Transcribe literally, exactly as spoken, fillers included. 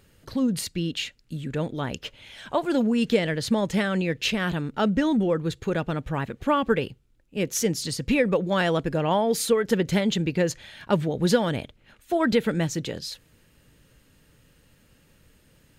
Include speech you don't like. Over the weekend at a small town near Chatham, a billboard was put up on a private property. It's since disappeared, but while up, it got all sorts of attention because of what was on it. Four different messages.